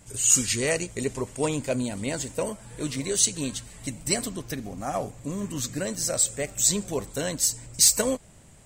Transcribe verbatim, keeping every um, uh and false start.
sugere, ele propõe encaminhamentos. Então, eu diria o seguinte, que dentro do tribunal, um dos grandes aspectos importantes estão